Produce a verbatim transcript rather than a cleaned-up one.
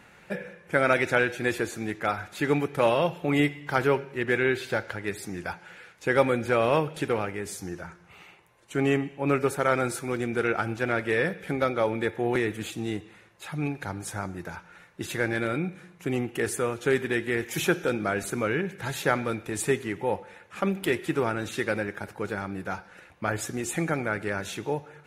평안하게 잘 지내셨습니까? 지금부터 홍익 가족 예배를 시작하겠습니다. 제가 먼저 기도하겠습니다. 주님, 오늘도 사랑하는 성도님들을 안전하게 평강 가운데 보호해 주시니 참 감사합니다. 이 시간에는 주님께서 저희들에게 주셨던 말씀을 다시 한번 되새기고 함께 기도하는 시간을 갖고자 합니다. 말씀이 생각나게 하시고